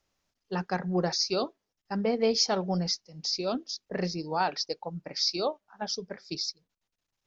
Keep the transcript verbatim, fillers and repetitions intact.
La carburació també deixa algunes tensions residuals de compressió a la superfície.